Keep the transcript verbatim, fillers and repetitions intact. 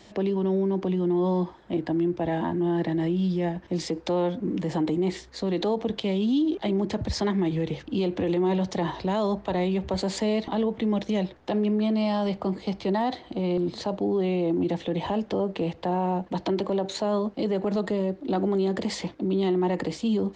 Polígono uno, Polígono dos, eh, también para Nueva Granadilla, el sector de Santa Inés, sobre todo porque ahí hay muchas personas mayores y el problema de los traslados para ellos pasa a ser algo primordial. También viene a descongestionar el SAPU de Miraflores Alto, que está bastante colapsado, eh, de acuerdo que la comunidad crece. En Viña del Mar ha crecido,